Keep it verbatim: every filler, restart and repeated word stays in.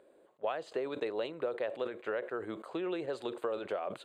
Why stay with a lame duck athletic director who clearly has looked for other jobs?